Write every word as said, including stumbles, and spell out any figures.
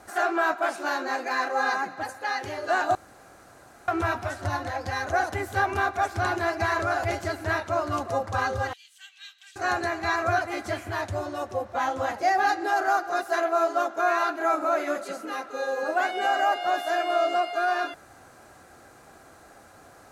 Сама пошла на огород, поставила. Сама пошла на огород, и сама пошла на огород, и чесноку луку полоть. Пошла на огород, и чесноку луку полоть. И в одну руку сорву луку, а другую чесноку. В одну руку сорву луку.